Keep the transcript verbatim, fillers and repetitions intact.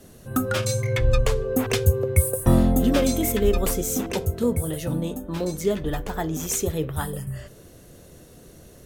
L'humanité célèbre ce six octobre la journée mondiale de la paralysie cérébrale.